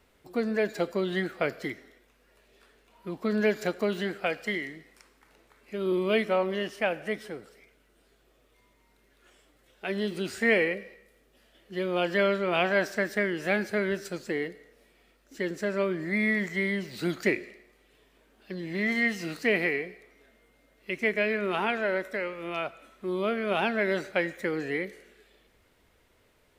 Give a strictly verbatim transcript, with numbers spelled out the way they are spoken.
Ukunda takoji khati, ukunda takoji khati, हे वही कांग्रेस के अध्यक्ष होते आणि दुसरे जे माझ्यावर महाराष्ट्राच्या विधानसभेत होते त्यांचं नाव वीर जी झुते आणि वीर जी झुते हे एकेकाळी महानगर मुंबई महानगरपालिकेमध्ये